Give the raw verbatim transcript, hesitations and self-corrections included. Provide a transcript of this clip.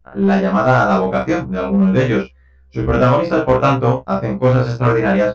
la llamada a la vocación de algunos de ellos. Sus protagonistas, por tanto, hacen cosas extraordinarias